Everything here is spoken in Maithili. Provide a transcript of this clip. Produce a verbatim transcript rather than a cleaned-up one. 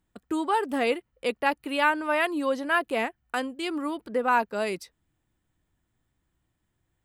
अक्टूबर धरि एकटा क्रियान्वयन योजनाकेँ अन्तिम रूप देबाक अछि।